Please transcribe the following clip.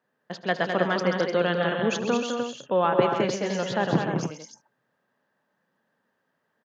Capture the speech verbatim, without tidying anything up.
las plataformas de totoro en arbustos o a veces en los árboles.